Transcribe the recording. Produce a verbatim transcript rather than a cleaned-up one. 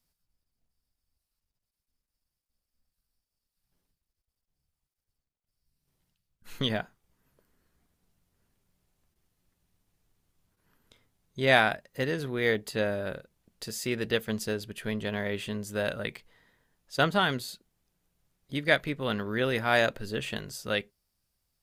Yeah. Yeah, it is weird to to see the differences between generations that like sometimes you've got people in really high up positions like